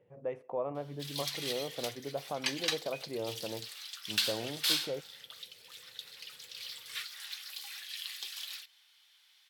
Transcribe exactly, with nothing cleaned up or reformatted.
da escola na vida de uma criança, na vida da família daquela criança, né? Então, porque